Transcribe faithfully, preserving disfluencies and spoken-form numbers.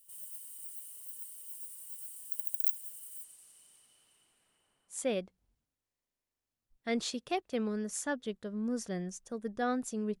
said, and she kept him on the subject of muslins till the dancing recommended.